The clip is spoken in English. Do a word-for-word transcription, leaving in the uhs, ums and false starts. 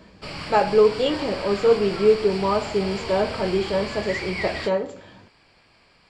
But bloating can also be due to more sinister conditions such as infections,